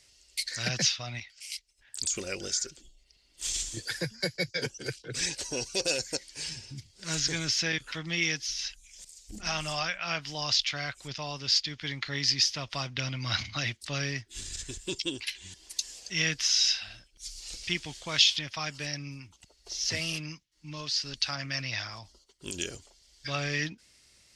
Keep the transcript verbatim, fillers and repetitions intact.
That's funny. That's what I listed. I was gonna say, for me, it's I don't know. I, I've lost track with all the stupid and crazy stuff I've done in my life, but it's people question if I've been sane most of the time anyhow. Yeah. But